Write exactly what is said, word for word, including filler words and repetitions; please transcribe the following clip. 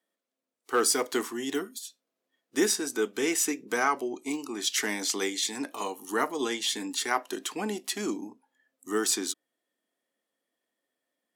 Perceptive readers, this is the Basic Bible English translation of Revelation chapter twenty-two, verses